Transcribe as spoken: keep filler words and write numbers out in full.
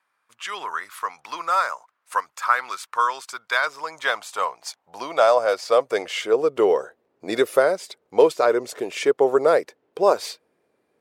Jewelry from Blue Nile. From timeless pearls to dazzling gemstones, Blue Nile has something she'll adore. Need it fast? Most items can ship overnight. Plus,